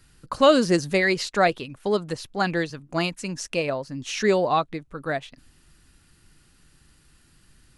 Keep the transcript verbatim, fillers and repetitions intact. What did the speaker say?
The close is very striking, full of the splendors of glancing scales and shrill octave progression.